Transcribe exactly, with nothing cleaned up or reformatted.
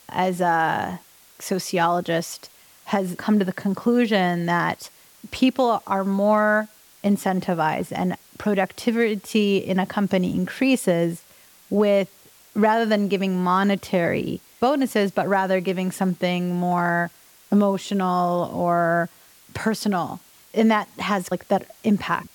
as a sociologist, has come to the conclusion that people are more incentivized and productivity in a company increases with, rather than giving monetary bonuses, but rather giving something more emotional or personal. And that has like that impact.